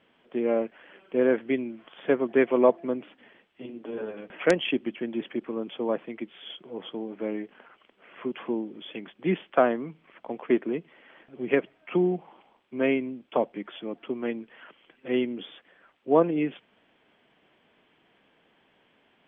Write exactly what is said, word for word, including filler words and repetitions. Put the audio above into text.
There, there have been several developments in the friendship between these people, and so I think it's also a very fruitful thing. This time, concretely, we have two main topics or two main aims. One is